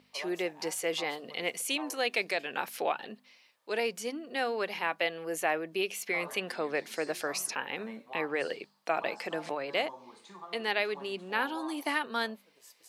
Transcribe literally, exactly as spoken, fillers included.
intuitive decision, and it seemed like a good enough one. What I didn't know would happen was I would be experiencing COVID for the first time. I really thought I could avoid it, and that I would need not only that month,